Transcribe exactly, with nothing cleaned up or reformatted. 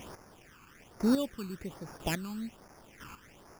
Geopolitische Spannung